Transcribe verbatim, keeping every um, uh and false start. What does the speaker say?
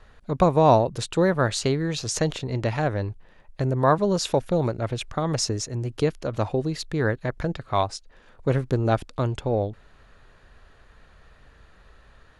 Above all, the story of our Savior's ascension into heaven and the marvelous fulfillment of his promises in the gift of the Holy Spirit at Pentecost would have been left untold.